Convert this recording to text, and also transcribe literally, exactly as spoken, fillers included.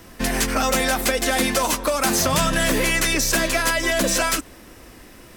Ahora hay la fecha y dos corazones y dice calle San